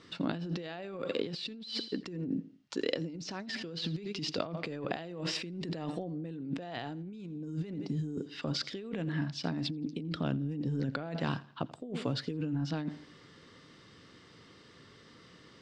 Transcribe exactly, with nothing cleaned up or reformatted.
Altså det er jo, jeg synes, det, det, altså en sangskrivers vigtigste opgave er jo at finde det der rum mellem, hvad er min nødvendighed for at skrive den her sang, altså min indre nødvendighed, der gør, at jeg har brug for at skrive den her sang.